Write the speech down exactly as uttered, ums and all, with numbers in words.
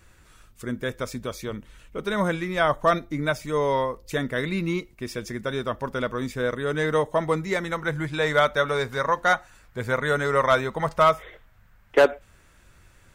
frente a esta situación. Lo tenemos en línea a Juan Ignacio Ciancaglini, que es el secretario de Transporte de la provincia de Río Negro. Juan, buen día, mi nombre es Luis Leiva, te hablo desde Roca, desde Río Negro Radio. ¿Cómo estás? ¿Qué